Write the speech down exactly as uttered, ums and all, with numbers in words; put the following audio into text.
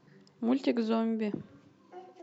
мультик зомби